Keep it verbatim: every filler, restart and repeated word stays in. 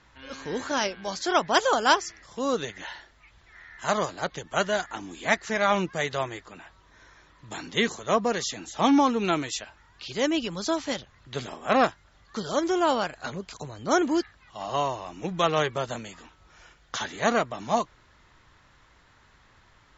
خو خای باسو بد حال است؟ خود دیگه هر حالت بده امو یک فرعون پیدا میکنه. بنده خدا برش انسان معلوم نمیشه. کی میگی مسافر؟ دلاوره. کدام دلاور؟ امو که قماندان بود؟ آه امو بلای بده میگم. قریه را به ما